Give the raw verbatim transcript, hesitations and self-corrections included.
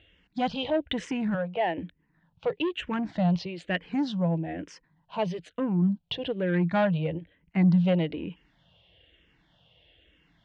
Yet he hoped to see her again, for each one fancies that his romance has its own tutelary guardian and divinity.